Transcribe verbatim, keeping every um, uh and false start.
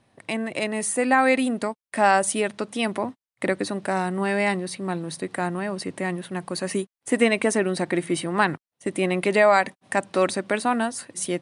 en, en este laberinto, cada cierto tiempo, creo que son cada nueve años, si mal no estoy, cada nueve o siete años, una cosa así, se tiene que hacer un sacrificio humano. Se tienen que llevar catorce personas, siete